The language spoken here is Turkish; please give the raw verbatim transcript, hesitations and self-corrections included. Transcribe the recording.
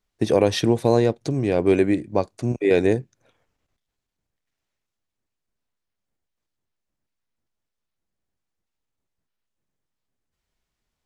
Hiç araştırma falan yaptın mı ya? Böyle bir baktın mı yani?